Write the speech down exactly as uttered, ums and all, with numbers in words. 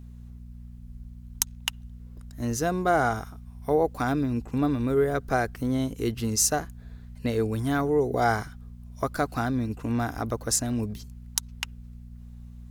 Nzɛmba a ɔwɔ Kwame Nkrumah Memorial Park nye edwinsa na ewunya ahorow a ɔka Kwame Nkrumah abakɔsɛm mu bi.